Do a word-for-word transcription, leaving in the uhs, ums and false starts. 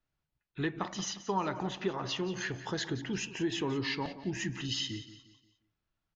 Les participants à la conspiration furent presque tous tués sur-le-champ ou suppliciés.